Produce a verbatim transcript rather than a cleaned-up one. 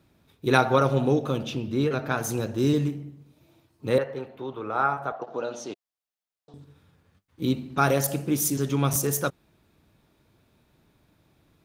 Ele agora arrumou o cantinho dele, a casinha dele, né? Tem tudo lá, tá procurando serviço. E parece que precisa de uma cesta